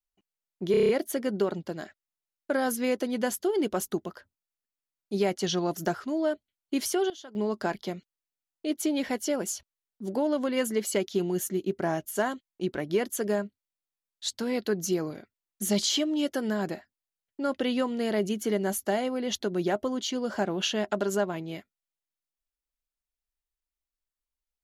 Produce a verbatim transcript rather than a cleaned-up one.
Герцога Дорнтона. Разве это не достойный поступок? Я тяжело вздохнула и все же шагнула к арке. Идти не хотелось. В голову лезли всякие мысли и про отца, и про герцога. Что я тут делаю? Зачем мне это надо? Но приемные родители настаивали, чтобы я получила хорошее образование.